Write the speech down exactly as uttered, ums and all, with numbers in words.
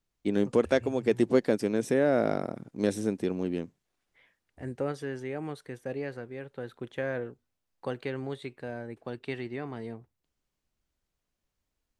Y no Ok. importa como qué tipo de canciones sea, me hace sentir muy bien. Entonces, digamos que estarías abierto a escuchar cualquier música de cualquier idioma, yo.